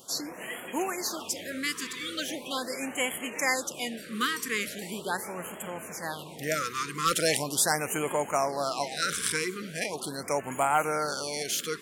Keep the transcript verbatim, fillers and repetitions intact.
Hoe is het met het onderzoek naar de integriteit en maatregelen die daarvoor getroffen zijn? Ja, nou die maatregelen die zijn natuurlijk ook al, uh, al aangegeven, hè, ook in het openbare uh, stuk.